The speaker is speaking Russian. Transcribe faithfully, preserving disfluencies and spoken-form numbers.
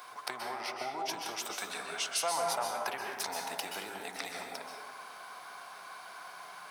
ты можешь улучшить то, что ты делаешь. Самые-самые требовательные такие вредные клиенты.